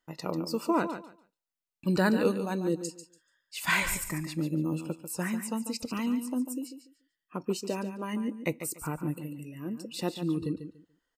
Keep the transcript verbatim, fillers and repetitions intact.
weiter und so fort. Und dann irgendwann mit, ich weiß es gar nicht mehr genau, ich glaube zweiundzwanzig, dreiundzwanzig, habe ich dann meinen Ex-Partner kennengelernt. Ich hatte nur den